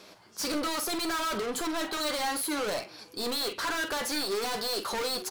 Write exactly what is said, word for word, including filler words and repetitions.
지금도 세미나와 농촌 활동에 대한 수요회 이미 팔월까지 예약이 거의